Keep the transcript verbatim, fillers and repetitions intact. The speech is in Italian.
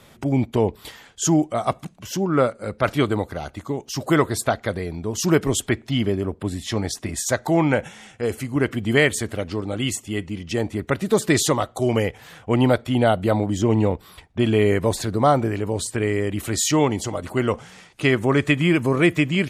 punto su, uh, sul Partito Democratico, su quello che sta accadendo, sulle prospettive dell'opposizione stessa, con eh, figure più diverse tra giornalisti e dirigenti del partito stesso, ma come ogni mattina abbiamo bisogno delle vostre domande, delle vostre riflessioni, insomma di quello che volete dire, vorrete dirci